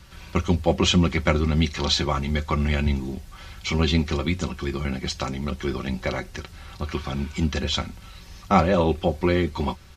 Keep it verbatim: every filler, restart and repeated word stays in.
perquè un poble sembla que perd una mica la seva ànima quan no hi ha ningú. Són la gent que l'habiten el que li donen aquesta ànima, el que li donen caràcter, el que el fan interessant. Ara, el poble com a